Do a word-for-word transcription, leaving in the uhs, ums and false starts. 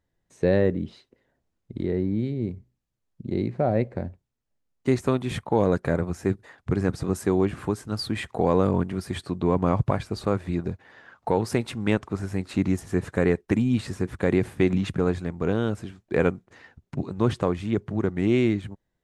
séries. E aí, e aí vai, cara. Questão de escola, cara. Você, por exemplo, se você hoje fosse na sua escola onde você estudou a maior parte da sua vida, qual o sentimento que você sentiria? Se você ficaria triste, você ficaria feliz pelas lembranças? Era pu- nostalgia pura mesmo?